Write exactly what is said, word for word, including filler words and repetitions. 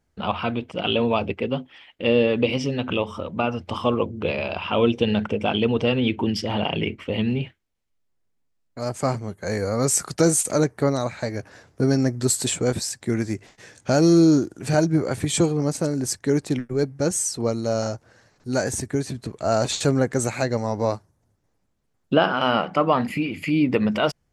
او حابب تتعلمه بعد كده، آه، بحيث انك لو خ- بعد التخرج آه، حاولت انك تتعلمه تاني يكون سهل عليك، فاهمني؟ انا فاهمك، ايوه، بس كنت عايز اسالك كمان على حاجه. بما انك دوست شويه في السكيورتي، هل هل بيبقى في شغل مثلا لسكيورتي الويب بس، ولا لا السكيورتي بتبقى شامله كذا حاجه مع بعض؟ لا، آه، طبعا في في ده متقسم